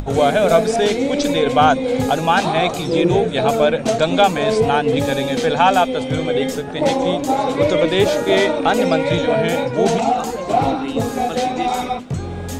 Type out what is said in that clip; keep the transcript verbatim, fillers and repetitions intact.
हुआ है और अब से कुछ देर बाद अनुमान है कि ये लोग यहाँ पर गंगा में स्नान भी करेंगे। फिलहाल आप तस्वीरों में देख सकते हैं कि उत्तर प्रदेश के अन्य मंत्री जो हैं वो भी